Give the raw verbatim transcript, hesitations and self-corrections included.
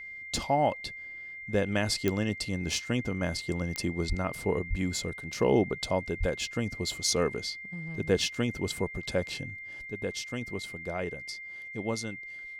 taught that masculinity and the strength of masculinity was not for abuse or control, but taught that that strength was for service, mm-hmm. that that strength was for protection, that that strength was for guidance. It wasn't,